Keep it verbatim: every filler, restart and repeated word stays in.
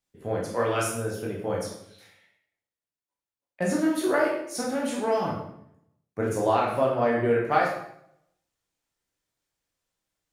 points or less than this many points. And sometimes you're right, sometimes you're wrong. But it's a lot of fun while you're doing it. Prize